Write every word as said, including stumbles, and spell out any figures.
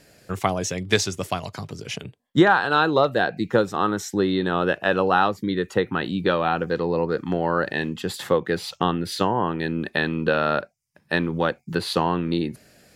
and finally saying, this is the final composition. Yeah, and I love that because honestly, you know, that it allows me to take my ego out of it a little bit more and just focus on the song and and uh, and what the song needs.